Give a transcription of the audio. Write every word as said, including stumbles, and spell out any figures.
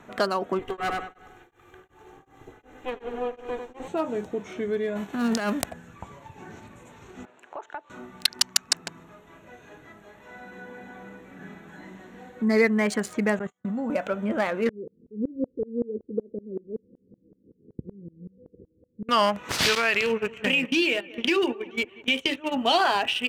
канал Культура. Самый худший вариант. Да. Кошка. Наверное, я сейчас себя засниму, я правда не знаю, вижу, вижу, что я себя там. Но, говори уже. Привет, люди! Я сижу у Маши